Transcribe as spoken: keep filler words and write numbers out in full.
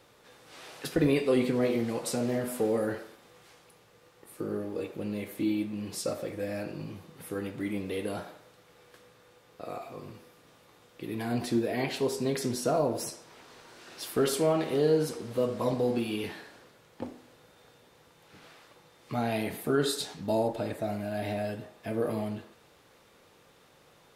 It's pretty neat though. You can write your notes on there for for like when they feed and stuff like that, and for any breeding data. Um, getting on to the actual snakes themselves. This first one is the Bumblebee. My first ball python that I had ever owned.